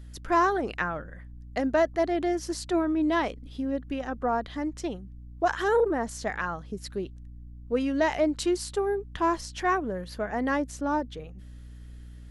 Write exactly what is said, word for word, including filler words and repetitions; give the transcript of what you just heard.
It's prowling hour, and but that it is a stormy night, he would be abroad hunting. What ho, Master Owl, he squeaked. Will you let in two storm-tossed travelers for a night's lodging?